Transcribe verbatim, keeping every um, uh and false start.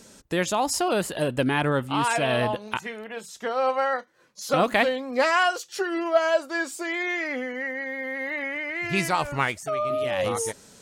There's also a, uh, the matter of you I said... I long to discover something okay. as true as this is. He's off mic, so we can... Yeah, he's...